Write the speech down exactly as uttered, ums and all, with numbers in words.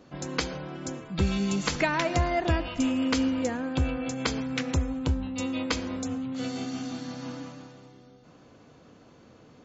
Bizkaia Irratia.